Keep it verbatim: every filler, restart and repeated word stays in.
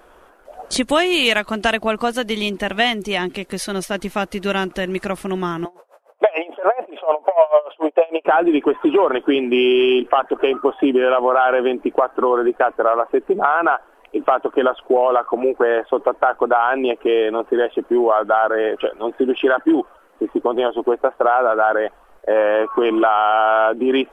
Ci puoi raccontare qualcosa degli interventi anche che sono stati fatti durante il microfono umano? Beh, gli interventi sono un po' sui temi caldi di questi giorni, quindi il fatto che è impossibile lavorare ventiquattro ore di cattedra alla settimana, il fatto che la scuola comunque è sotto attacco da anni e che non si riesce più a dare, cioè non si riuscirà più, se si continua su questa strada, a dare eh, quella diritto